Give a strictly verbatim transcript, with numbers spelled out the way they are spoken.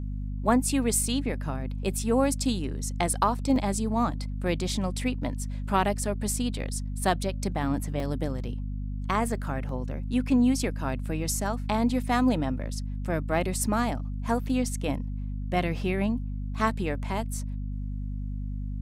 Once you receive your card, it's yours to use as often as you want for additional treatments, products, or procedures, subject to balance availability. As a cardholder, you can use your card for yourself and your family members for a brighter smile, healthier skin, better hearing, happier pets,